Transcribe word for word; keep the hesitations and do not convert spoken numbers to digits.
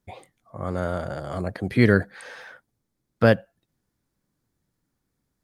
on a on a computer, but